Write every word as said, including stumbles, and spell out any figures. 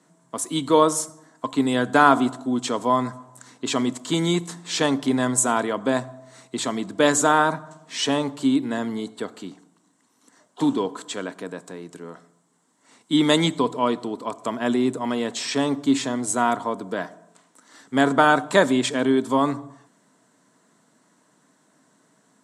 Az igaz, akinél Dávid kulcsa van, és amit kinyit, senki nem zárja be, és amit bezár, senki nem nyitja ki. Tudok cselekedeteidről. Íme nyitott ajtót adtam eléd, amelyet senki sem zárhat be. Mert bár kevés erőd van,